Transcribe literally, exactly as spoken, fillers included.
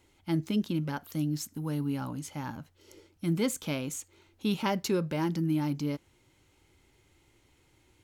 and thinking about things the way we always have. In this case, he had to abandon the idea